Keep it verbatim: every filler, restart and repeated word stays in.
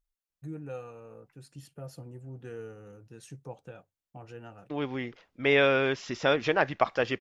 régule euh, tout ce qui se passe au niveau de, des supporters en général. Oui, oui. Mais euh, c'est c'est un- j'ai un avis partagé